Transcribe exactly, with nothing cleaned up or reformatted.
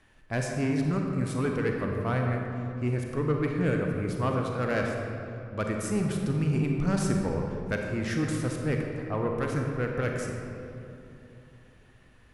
As he is not in solitary confinement, he has probably heard of his mother's arrest, but it seems to me impossible that he should suspect our present perplexity.